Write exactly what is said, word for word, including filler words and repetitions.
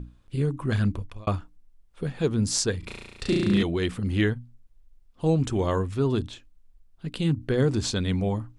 Dear Grandpapa, for heaven's sake, take me away from here, home to our village. I can't bear this anymore.